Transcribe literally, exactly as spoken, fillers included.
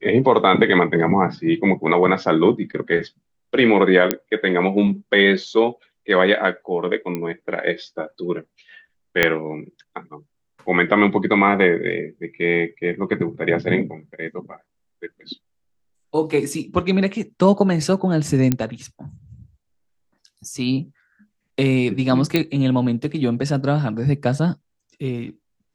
es importante que mantengamos así como que una buena salud y creo que es primordial que tengamos un peso que vaya acorde con nuestra estatura. Pero, ajá, coméntame un poquito más de, de- de qué, qué es lo que te gustaría hacer en concreto para el peso. Ok, sí, porque mira que todo comenzó con el sedentarismo, ¿sí? Eh, digamos Ujú. que en el momento que yo empecé a trabajar desde casa, eh,